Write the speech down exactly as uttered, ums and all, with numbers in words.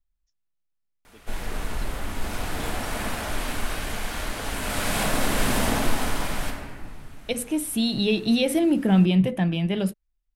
Es que sí, y, y es el microambiente también de los